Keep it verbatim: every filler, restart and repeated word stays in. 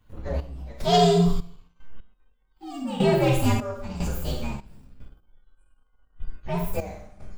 Okay. And the other sample financial statement. Presto.